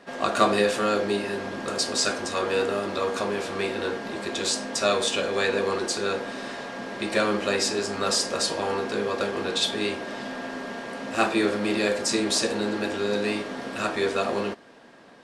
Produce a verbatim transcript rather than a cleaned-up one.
I come here for a meeting, that's my second time here now, and I'll come here for a meeting and you could just tell straight away they wanted to be going places, and that's that's what I want to do. I don't want to just be happy with a mediocre team sitting in the middle of the league. Happy with that. I want to